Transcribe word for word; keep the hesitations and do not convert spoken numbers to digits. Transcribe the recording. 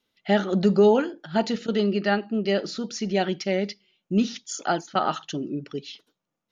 Herr de Gaulle hatte für den Gedanken der Subsidiarität nichts als Verachtung übrig.